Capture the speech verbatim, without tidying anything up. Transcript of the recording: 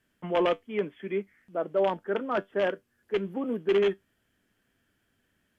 وڵاتیان سووری بەردەوامکردنا شەر کنبوون و درێ